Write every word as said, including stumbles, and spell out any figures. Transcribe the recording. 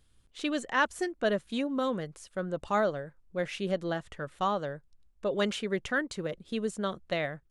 She was absent but a few moments from the parlor where she had left her father, but when she returned to it he was not there.